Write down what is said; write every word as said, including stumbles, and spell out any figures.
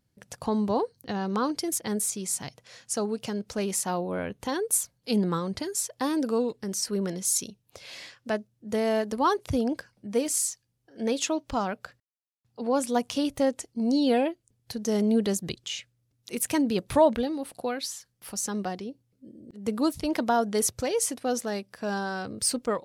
combo, uh, mountains and seaside. So we can place our tents in mountains and go and swim in the sea. But the the one thing, this natural park was located near to the nudist beach. It can be a problem, of course, for somebody. The good thing about this place, it was like um, super